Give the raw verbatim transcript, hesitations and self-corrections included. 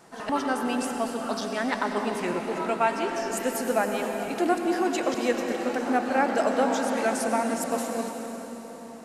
Można zmienić sposób odżywiania albo więcej ruchu wprowadzić? Zdecydowanie. I to nawet nie chodzi o dietę, tylko tak naprawdę o dobrze zbilansowany sposób odżywiania.